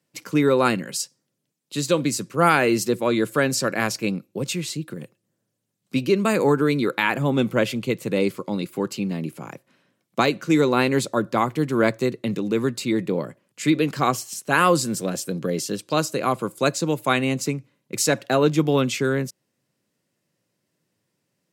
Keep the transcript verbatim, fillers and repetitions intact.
clear aligners. Just don't be surprised if all your friends start asking, what's your secret? Begin by ordering your at-home impression kit today for only fourteen ninety-five. Byte clear aligners are doctor-directed and delivered to your door. Treatment costs thousands less than braces, plus they offer flexible financing, accept eligible insurance,